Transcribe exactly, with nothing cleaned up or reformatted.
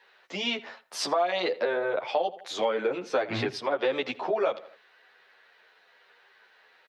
Die zwei äh, Hauptsäulen, sage ich mhm. jetzt mal, wäre mir die Cola